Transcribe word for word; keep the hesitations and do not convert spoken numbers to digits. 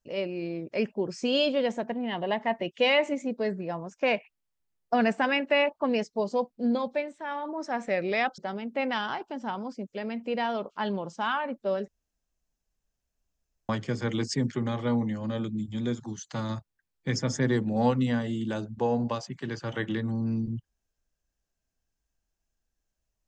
el, el cursillo, ya está terminando la catequesis y pues digamos que honestamente con mi esposo no pensábamos hacerle absolutamente nada y pensábamos simplemente ir a dor- almorzar y todo el... Hay que hacerles siempre una reunión, a los niños les gusta esa ceremonia y las bombas y que les arreglen un